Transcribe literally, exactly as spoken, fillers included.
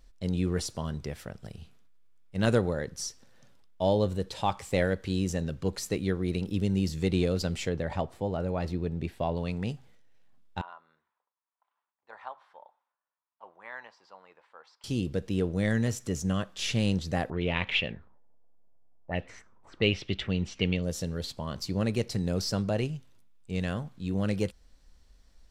and you respond differently. In other words, all of the talk therapies and the books that you're reading, even these videos, I'm sure they're helpful. Otherwise, you wouldn't be following me. Um, they're helpful. Awareness is only the first key, but the awareness does not change that reaction. That's space between stimulus and response. You want to get to know somebody, you know, you want to get